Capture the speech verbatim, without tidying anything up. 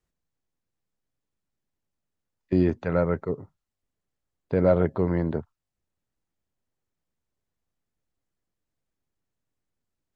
Sí, te la, reco- te la recomiendo.